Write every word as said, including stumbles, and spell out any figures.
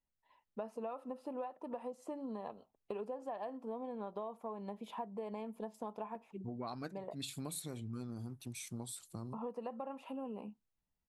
بس لو في نفس الوقت بحس ان الاوتيلز على الاقل انت ضامن النظافه وان مفيش حد نايم في نفس مطرحك في ال- هو عامة من انت ال- مش في مصر يا جمانة، انت مش في مصر فاهم. هو الاوتيلات بره مش حلوه ولا ايه؟